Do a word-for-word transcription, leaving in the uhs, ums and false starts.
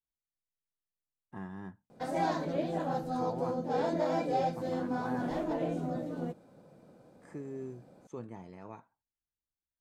อ่าเขาอะประมาณว่าคือส่วนใหญ่แล้วอะ